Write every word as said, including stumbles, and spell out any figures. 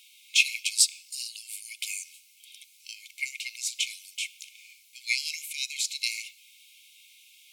changes all over again. Uh, parenting is a challenge, but we honor fathers today.